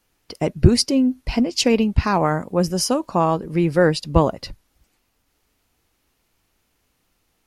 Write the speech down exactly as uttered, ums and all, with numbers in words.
at boosting penetrating power was the so-called reversed bullet.